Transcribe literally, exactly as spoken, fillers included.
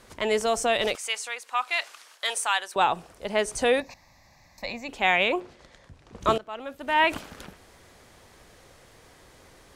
And there's also an accessories pocket inside as well. It has two for easy carrying on the bottom of the bag.